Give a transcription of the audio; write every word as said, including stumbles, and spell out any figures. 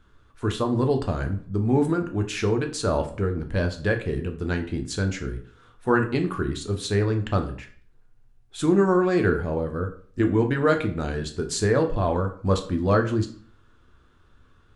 For some little time, the movement which showed itself during the past decade of the nineteenth century for an increase of sailing tonnage. Sooner or later, however, it will be recognized that sail power must be largely